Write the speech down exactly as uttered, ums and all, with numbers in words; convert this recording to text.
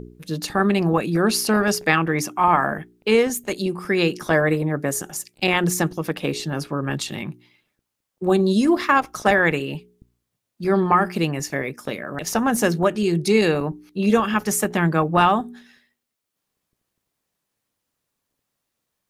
determining what your service boundaries are is that you create clarity in your business and simplification, as we're mentioning. When you have clarity, your marketing is very clear. If someone says, what do you do? You don't have to sit there and go, well,